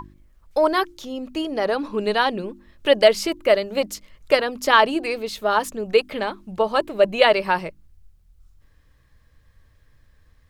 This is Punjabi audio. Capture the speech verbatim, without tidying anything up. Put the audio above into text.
ਉਨ੍ਹਾਂ ਕੀਮਤੀ ਨਰਮ ਹੁਨਰਾਂ ਨੂੰ ਪ੍ਰਦਰਸ਼ਿਤ ਕਰਨ ਵਿੱਚ ਕਰਮਚਾਰੀ ਦੇ ਵਿਸ਼ਵਾਸ ਨੂੰ ਦੇਖਣਾ ਬਹੁਤ ਵਧੀਆ ਰਿਹਾ ਹੈ।